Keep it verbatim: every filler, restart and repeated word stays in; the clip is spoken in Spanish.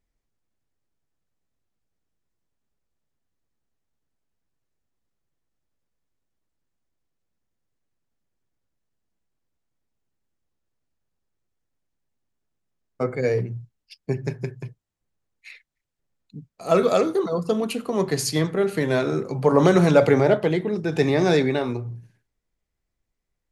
Ok. Algo, algo que me gusta mucho es como que siempre al final, o por lo menos en la primera película, te tenían adivinando.